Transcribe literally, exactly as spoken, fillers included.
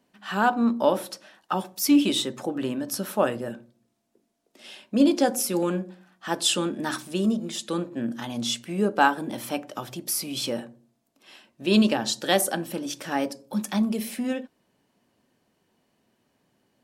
haben oft auch psychische Probleme zur Folge. Meditation hat schon nach wenigen Stunden einen spürbaren Effekt auf die Psyche. Weniger Stressanfälligkeit und ein Gefühl